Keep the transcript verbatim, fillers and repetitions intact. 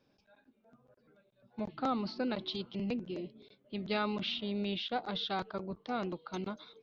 mukamusoni acika intege ntibyamushimisha ashaka gutandukana